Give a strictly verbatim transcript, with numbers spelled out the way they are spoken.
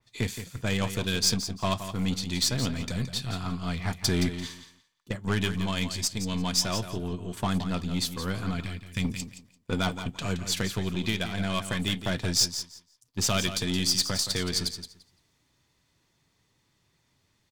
if they offered a simple path for me to do so, and they don't, um, I have to get rid of my existing one myself, or, or find another use for it, and I don't think that, that would, I would straightforwardly do that. I know our friend ePred has decided to use his Quest two as his